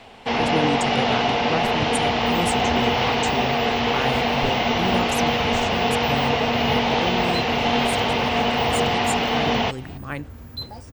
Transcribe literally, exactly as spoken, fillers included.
There's no need to go back and reference it unless you truly want to. I will read off some questions and my only request is that you guys take some time to really be mindful